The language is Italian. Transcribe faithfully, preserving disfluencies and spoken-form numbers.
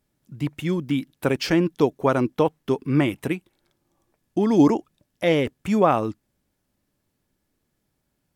di più di trecentoquarantotto metri, Uluru è più alto